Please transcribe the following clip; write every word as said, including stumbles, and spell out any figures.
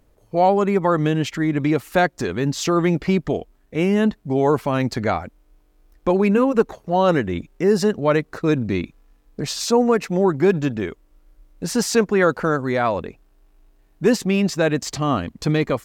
quality of our ministry to be effective in serving people and glorifying to God. But we know the quantity isn't what it could be. There's so much more good to do. This is simply our current reality. This means that it's time to make a